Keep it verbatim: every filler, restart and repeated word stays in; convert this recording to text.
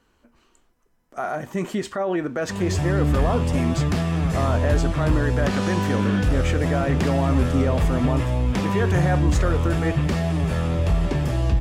I think he's probably the best case scenario for a lot of teams uh, as a primary backup infielder. You know, should a guy go on the D L for a month, if you have to have him start at third base,